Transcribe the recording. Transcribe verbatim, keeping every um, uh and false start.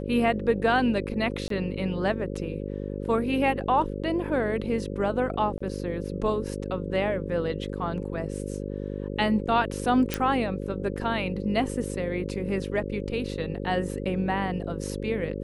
He had begun the connection in levity, for he had often heard his brother officers boast of their village conquests, and thought some triumph of the kind necessary to his reputation as a man of spirit.